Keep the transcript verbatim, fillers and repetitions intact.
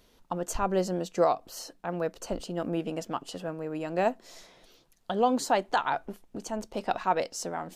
our metabolism has dropped and we're potentially not moving as much as when we were younger. Alongside that, we tend to pick up habits around